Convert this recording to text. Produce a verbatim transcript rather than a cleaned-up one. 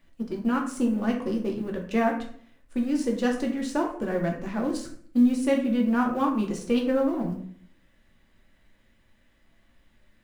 It did not seem likely that you would object, for you suggested yourself that I rent the house, and you said you did not want me to stay here alone.